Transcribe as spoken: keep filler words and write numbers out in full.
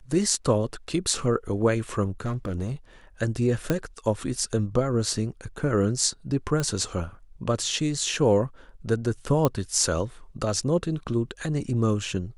This thought keeps her away from company, and the effect of its embarrassing occurrence depresses her. But she is sure that the thought itself does not include any emotion,